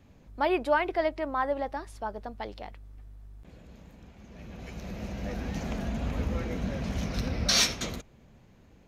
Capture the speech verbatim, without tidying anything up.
మరియు joint collector Madhavalatha స్వాగతం పలికారు.